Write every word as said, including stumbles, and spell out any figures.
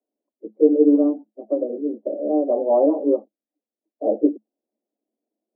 trên Eduna và sau đấy mình sẽ đóng gói lại được. Đấy, thì